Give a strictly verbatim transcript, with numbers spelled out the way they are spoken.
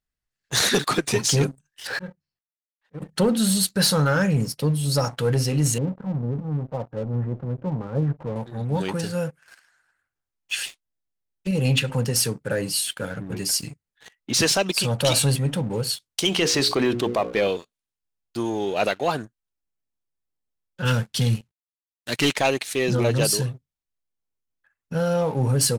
Porque Aconteceu. todos os personagens, todos os atores, eles entram mesmo no papel de um jeito muito mágico. Alguma Muito, coisa diferente aconteceu pra isso, cara, muito. acontecer. E você sabe São que, que atuações muito boas. quem quer ser escolhido pro papel do Aragorn? Ah, quem? Aquele cara que fez Não, não Gladiador. sei. Ah, o Russell